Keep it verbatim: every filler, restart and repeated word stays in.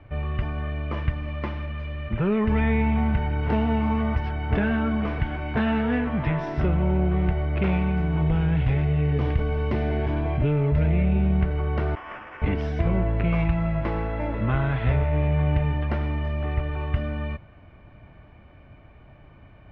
The rain falls down and is soaking my head. The rain is soaking my head.